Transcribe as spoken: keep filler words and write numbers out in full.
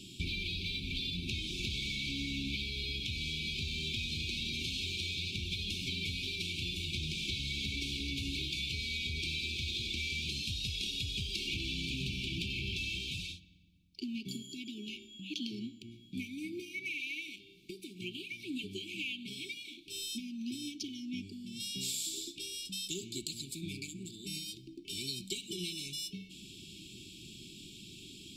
Ước gì ta không phải mang cái đống đồ. Mọi người chết luôn đây nè.